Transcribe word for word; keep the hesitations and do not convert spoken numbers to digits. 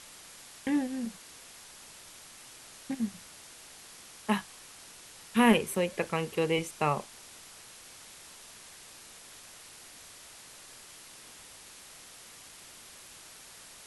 うんうんうん。あ、はい、そういった環境でした。